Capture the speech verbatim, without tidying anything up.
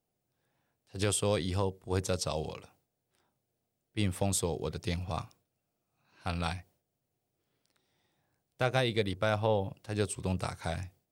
他就说以后不会再找我了，并封锁我的电话和 LINE。大概一个礼拜后，他就主动打开，